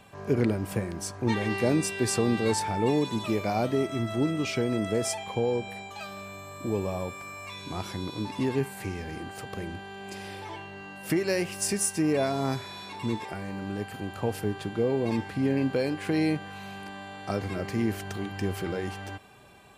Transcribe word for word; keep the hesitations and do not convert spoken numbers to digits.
Irland-Fans und ein ganz besonderes Hallo, die gerade im wunderschönen West Cork Urlaub machen und ihre Ferien verbringen. Vielleicht sitzt ihr ja mit einem leckeren Coffee to go am Pier in Bantry. Alternativ trinkt ihr vielleicht